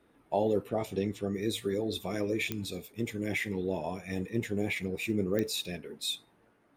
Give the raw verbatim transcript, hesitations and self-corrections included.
All are profiting from Israel's violations of international law and international human rights standards.